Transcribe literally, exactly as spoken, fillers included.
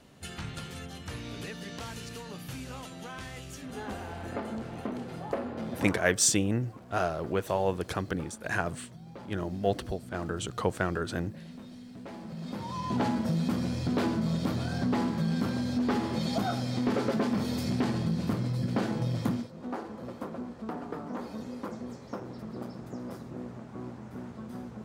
I think I've seen uh, with all of the companies that have, you know, multiple founders or co-founders, and